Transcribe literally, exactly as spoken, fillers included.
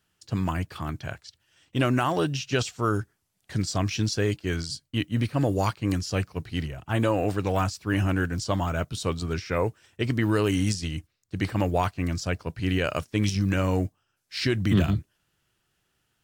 to my context. You know, knowledge just for consumption's sake is you, you become a walking encyclopedia. I know over the last three hundred and some odd episodes of the show, it can be really easy to become a walking encyclopedia of things you know should be mm-hmm. done.